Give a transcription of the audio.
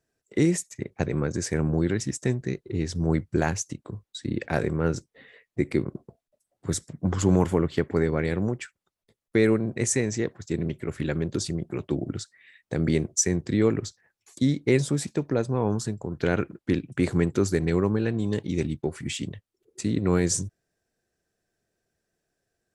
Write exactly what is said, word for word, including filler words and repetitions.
Este, además de ser muy resistente, es muy plástico, ¿sí? Además de que pues, su morfología puede variar mucho, pero en esencia pues, tiene microfilamentos y microtúbulos, también centriolos. Y en su citoplasma vamos a encontrar pigmentos de neuromelanina y de lipofuscina, ¿sí? No es